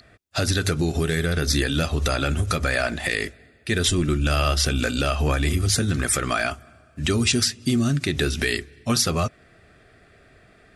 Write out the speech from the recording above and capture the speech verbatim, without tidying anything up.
हजरत अबू हुरैरा रज़ी अल्लाह ताला अन्हु का बयान है कि रसूलुल्लाह सल्लल्लाहु अलैहि वसल्लम ने फरमाया, जो शख्स ईमान के जज्बे और सवाब